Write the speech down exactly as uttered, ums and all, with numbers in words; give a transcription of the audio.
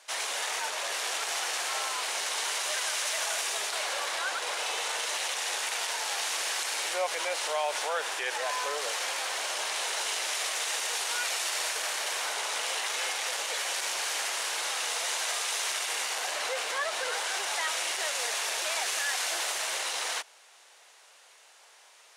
Milking this for all it's worth, kid. Yeah, clearly.